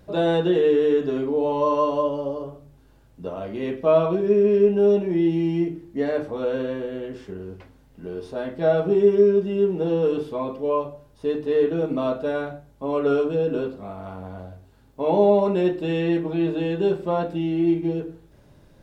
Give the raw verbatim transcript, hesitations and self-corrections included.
Dindé de gloire, dragué par une nuit bien fraîche, le cinq avril mille neuf cent trois, c'était le matin, on levait le train. On était brisé de fatigue,